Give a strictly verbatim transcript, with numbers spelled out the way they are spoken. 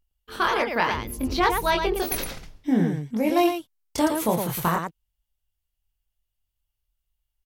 Hotter friends, just, just like and subscribe. Hmm, really? Don't fall for fat.